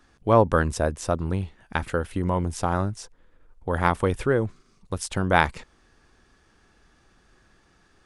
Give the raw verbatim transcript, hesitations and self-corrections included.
"Well," Burns said suddenly, after a few moments' silence, "we're halfway through. Let's turn back."